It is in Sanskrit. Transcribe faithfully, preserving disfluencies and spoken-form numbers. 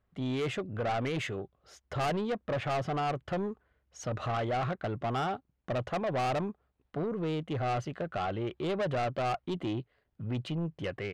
येषु ग्रामेषु स्थानीयप्रशासनार्थं सभायाः कल्पना प्रथमवारं पूर्वेतिहासिककाले एव जाता इति विचिन्त्यते।